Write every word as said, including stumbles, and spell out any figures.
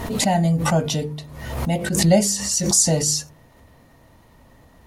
planning project met with less success.